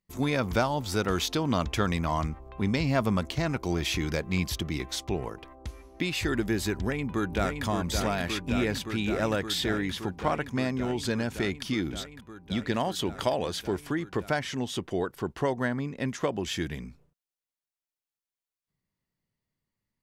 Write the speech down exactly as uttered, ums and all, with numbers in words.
If we have valves that are still not turning on, we may have a mechanical issue that needs to be explored. Be sure to visit rainbird dot com slash E S P L X series for product manuals and F A Qs. You can also call us for free professional support for programming and troubleshooting.